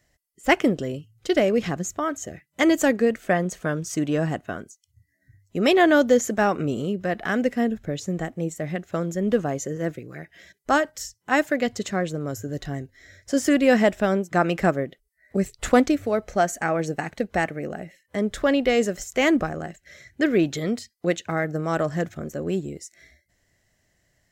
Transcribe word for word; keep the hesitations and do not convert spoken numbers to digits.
Secondly, today we have a sponsor, and it's our good friends from Sudio Headphones. You may not know this about me, but I'm the kind of person that needs their headphones and devices everywhere. But I forget to charge them most of the time, so Sudio Headphones got me covered. With twenty-four plus hours of active battery life and twenty days of standby life, the Regent, which are the model headphones that we use,